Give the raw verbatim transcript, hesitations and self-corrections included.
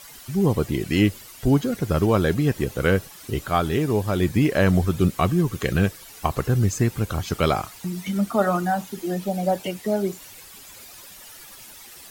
වූ අවධියේදී පූජාට දරුවා ලැබී ඇති අතර ඒ කාලේ රෝහලේදී ඇය මුහුණ දුන් අභියෝග ගැන අපට මෙසේ ප්‍රකාශ කළා. මෙම කොරෝනා සිටුේෂන් එකත් එක්ක